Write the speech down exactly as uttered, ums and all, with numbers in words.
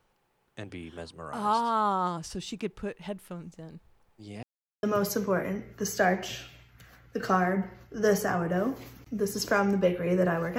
and be mesmerized. Ah, so she could put headphones in. Yeah. The most important, the starch, the carb, the sourdough. This is from the bakery that I work at.